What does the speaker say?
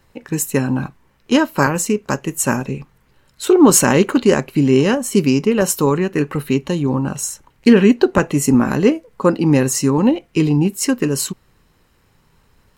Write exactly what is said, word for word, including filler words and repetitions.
cristiana e a farsi battezzare. Sul mosaico di Aquileia si vede la storia del profeta Jonas, il rito battesimale con immersione e l'inizio della sua